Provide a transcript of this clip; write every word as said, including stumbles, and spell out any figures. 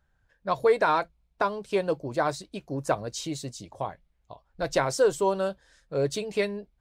那辉达当天的股价是一股涨了七十几块。好，那假设说呢，呃，今天